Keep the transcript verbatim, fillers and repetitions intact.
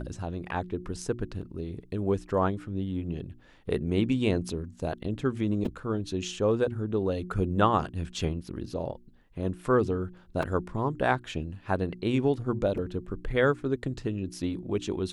as having acted precipitately in withdrawing from the Union, it may be answered that intervening occurrences show that her delay could not have changed the result, and further, that her prompt action had enabled her better to prepare for the contingency which it was